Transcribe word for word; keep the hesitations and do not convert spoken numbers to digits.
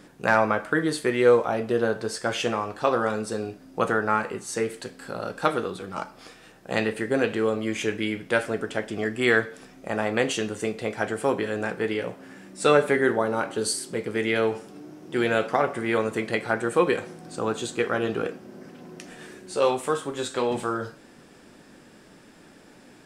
Now in my previous video I did a discussion on color runs and whether or not it's safe to uh, cover those or not. And if you're going to do them, you should be definitely protecting your gear, and I mentioned the Think Tank Hydrophobia in that video. So I figured why not just make a video doing a product review on the Think Tank Hydrophobia. So let's just get right into it. So first we'll just go over